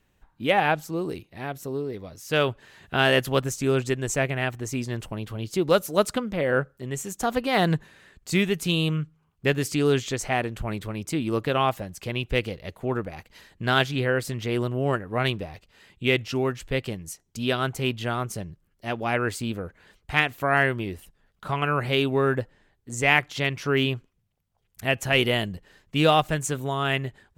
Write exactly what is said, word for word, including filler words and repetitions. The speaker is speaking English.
Yeah, absolutely. Absolutely it was. So uh, that's what the Steelers did in the second half of the season in twenty twenty-two. Let's let's compare, and this is tough again, to the team that the Steelers just had in twenty twenty-two. You look at offense, Kenny Pickett at quarterback, Najee Harris and Jaylen Warren at running back. You had George Pickens, Deontay Johnson at wide receiver, Pat Freiermuth, Connor Hayward, Zach Gentry at tight end. The offensive line